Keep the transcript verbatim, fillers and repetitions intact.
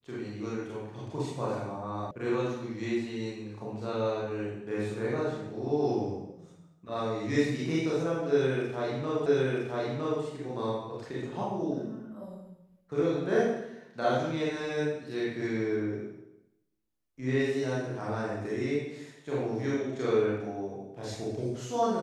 좀 이거를 좀 덮고 싶어 하잖아. 그래가지고 유해진 검사를 매수를 해가지고 막 유해진 밑에 있던 사람들 다 임마들 다 임마부 시키고 막 어떻게 좀 하고 음, 어. 그러는데 나중에는 이제 그 유해진한테 당한 애들이 좀 우여곡절 뭐 다시 뭐 복수하는